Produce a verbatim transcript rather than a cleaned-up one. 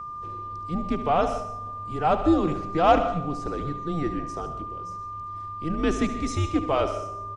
इनके पास इरादे और इख्तियार की वो सलाहियत नहीं है जो इंसान के पास है। इनमें से किसी के पास